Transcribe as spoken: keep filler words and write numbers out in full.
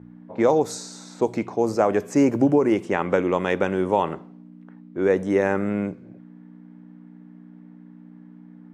aki ahhoz szokik hozzá, hogy a cég buborékján belül, amelyben ő van, ő egy ilyen